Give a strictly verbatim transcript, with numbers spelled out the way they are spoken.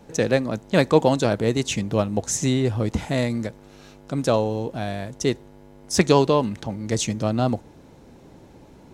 就係咧，我因為嗰個講座係俾一啲傳道人牧師去聽嘅，咁就誒即係識咗好多唔同嘅傳道人啦。牧